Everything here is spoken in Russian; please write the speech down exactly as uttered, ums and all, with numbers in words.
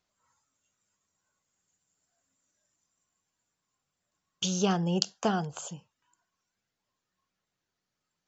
пьяные танцы